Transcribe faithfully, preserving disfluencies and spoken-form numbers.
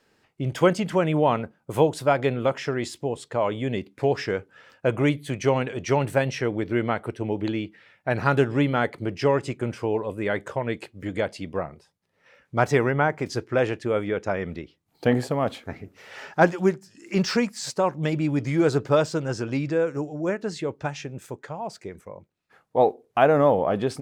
In twenty twenty-one, Volkswagen luxury sports car unit Porsche agreed to join a joint venture with Rimac Automobili and handed Rimac majority control of the iconic Bugatti brand. Matteo Rimac, it's a pleasure to have you at I M D. Thank you so much. And we're intrigued to start maybe with you as a person, as a leader. Where does your passion for cars came from? Well, I don't know. I just